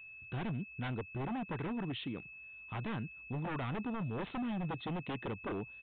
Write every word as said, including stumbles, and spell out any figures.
தரம் நாங்க பெருமைப்படுற ஒரு விஷயம். அதான் உங்களோட அனுபவம் மோசமா இருந்துச்சுன்னு கேக்குறப்போ